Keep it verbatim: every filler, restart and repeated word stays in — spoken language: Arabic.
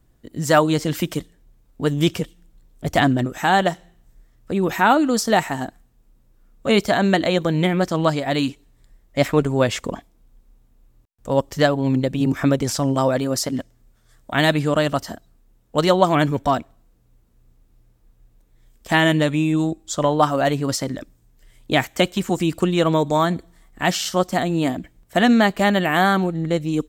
زاوية الفكر والذكر، يتأمل حاله ويحاول إصلاحها، ويتأمل أيضا نعمة الله عليه فيحمده ويشكره، فهو اقتداء من النبي محمد صلى الله عليه وسلم. وعن أبي هريرة رضي الله عنه قال: كان النبي صلى الله عليه وسلم يعتكف في كل رمضان عشرة أيام، فلما كان العام الذي